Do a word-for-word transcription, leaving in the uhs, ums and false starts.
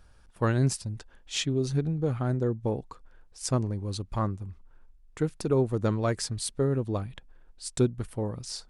For an instant she was hidden behind their bulk, suddenly was upon them, drifted over them like some spirit of light, stood before us,